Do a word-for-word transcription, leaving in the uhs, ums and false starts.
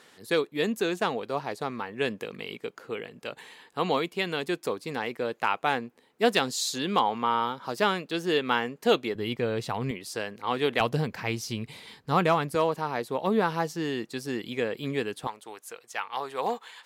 所以原则上我都还算蛮认得每一个客人的。然后某一天呢，就走进来一个打扮要讲时髦吗？好像就是蛮特别的一个小女生，然后就聊得很开心。然后聊完之后，她还说：“哦，原来她是就是一个音乐的创作者这样。”然后我就哦，